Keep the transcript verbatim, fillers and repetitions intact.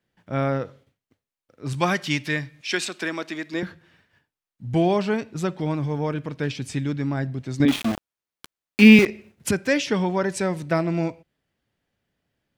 е, збагатіти, щось отримати від них. Божий закон говорить про те, що ці люди мають бути знищені. І це те, що говориться в даному